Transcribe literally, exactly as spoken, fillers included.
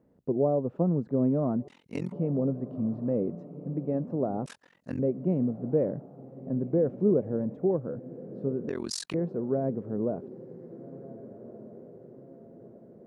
But while the fun was going on, in came one of the king's maids, and began to laugh and make game of the bear. And the bear flew at her and tore her, so that there was scarce a rag of her left.